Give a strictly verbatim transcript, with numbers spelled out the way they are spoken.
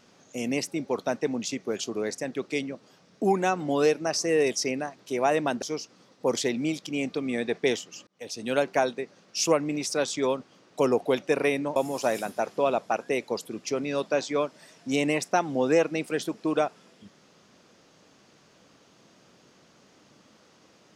en este importante municipio del suroeste antioqueño una moderna sede del SENA que va a demandar por seis mil quinientos millones de pesos. El señor alcalde, su administración, colocó el terreno, vamos a adelantar toda la parte de construcción y dotación, y en esta moderna infraestructura